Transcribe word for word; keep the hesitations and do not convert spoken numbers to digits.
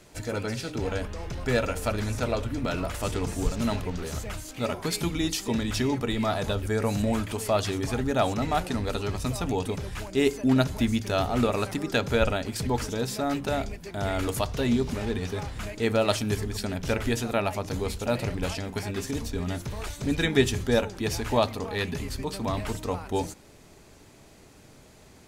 le corniciature per far diventare l'auto più bella, fatelo pure, non è un problema. Allora, questo glitch, come dicevo prima, è davvero molto facile. Vi servirà una macchina, un garage abbastanza vuoto e un'attività. Allora, l'attività per Xbox trecentosessanta eh, l'ho fatta io, come vedete, e ve la lascio in descrizione. Per P S tre l'ha fatta Ghost Operator, vi lascio anche questa in descrizione. Mentre invece per P S quattro ed Xbox One purtroppo